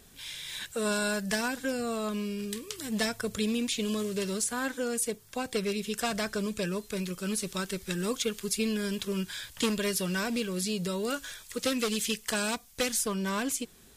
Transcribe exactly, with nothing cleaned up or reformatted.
Dar dacă primim și numărul de dosar, se poate verifica, dacă nu pe loc, pentru că nu se poate pe loc, cel puțin într-un timp rezonabil, o zi, două, putem verifica personal.